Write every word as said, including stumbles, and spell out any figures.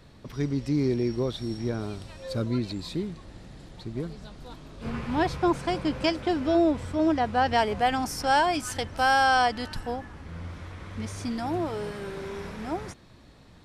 Après-midi, les gosses ils viennent s'amuser ici, c'est bien. Moi, je penserais que quelques bons au fond, là-bas, vers les balançoires, il ne serait pas de trop. Mais sinon, euh, non.